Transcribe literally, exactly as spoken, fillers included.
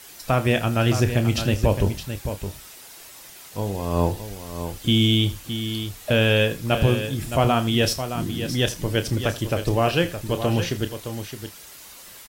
Stawię analizy chemicznej potu. O oh, wow. wow. I, i, e, na, e, i falami jest, jest, jest powiedzmy taki tatuażyk, bo to musi być, bo to musi być